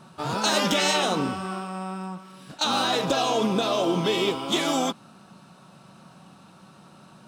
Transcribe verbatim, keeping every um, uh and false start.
again. I don't know me, you